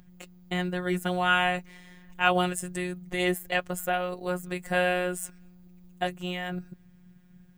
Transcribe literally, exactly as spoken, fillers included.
And the reason why I wanted to do this episode was because, again,